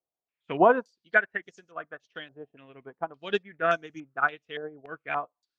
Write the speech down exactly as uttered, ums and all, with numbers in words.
So what is, you got to take us into like that transition a little bit. Kind of what have you done? Maybe dietary, workout,